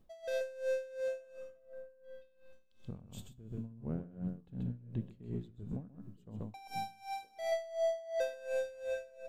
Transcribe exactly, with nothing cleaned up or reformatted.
So just a bit more wet and the keys a bit more. So